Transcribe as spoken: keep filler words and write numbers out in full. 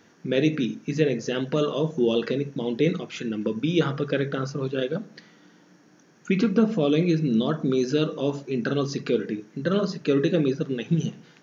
मेरिपी is an example of volcanic mountain, option number B यहाँ पर correct answer हो जाएगा। Which of the following is not measure of internal security, internal security का major नहीं है।